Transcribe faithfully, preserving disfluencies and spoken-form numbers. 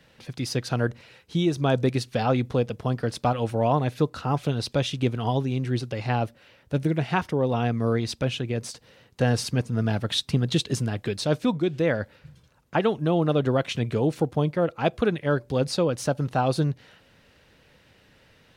fifty-six hundred. He is my biggest value play at the point guard spot overall, and I feel confident, especially given all the injuries that they have, that they're going to have to rely on Murray, especially against Dennis Smith and the Mavericks team that just isn't that good. So I feel good there. I don't know another direction to go for point guard. I put in Eric Bledsoe at seven thousand.